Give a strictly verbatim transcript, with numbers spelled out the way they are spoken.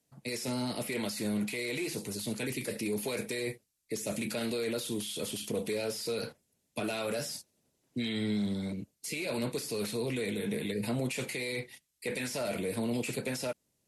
esa afirmación que él hizo, pues es un calificativo fuerte que está aplicando él a sus, a sus propias uh, palabras. Mm, sí, a uno pues todo eso le, le, le deja mucho que, que pensar, le deja a uno mucho que pensar.